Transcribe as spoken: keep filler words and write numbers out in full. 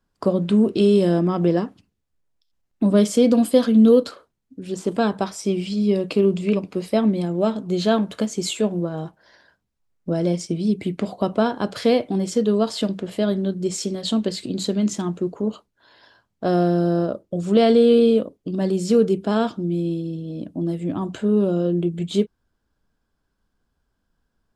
Cordoue et euh, Marbella. On va essayer d'en faire une autre. Je sais pas, à part Séville, euh, quelle autre ville on peut faire, mais à voir. Déjà, en tout cas, c'est sûr, on va, on va aller à Séville. Et puis pourquoi pas. Après, on essaie de voir si on peut faire une autre destination parce qu'une semaine, c'est un peu court. Euh, on voulait aller en Malaisie au départ, mais on a vu un peu euh, le budget.